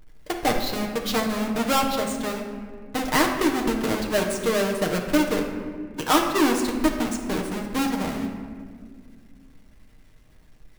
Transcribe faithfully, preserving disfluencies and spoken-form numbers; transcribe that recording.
affection for Channing of Rochester, and after he began to write stories that were printed, he often used to put these places into them.